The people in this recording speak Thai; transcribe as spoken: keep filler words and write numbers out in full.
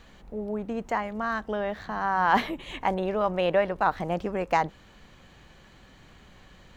อุ๊ย ดีใจมากเลยค่ะ อันนี้รวมเมย์ด้วยหรือเปล่าคะเนี่ยที่บริการ?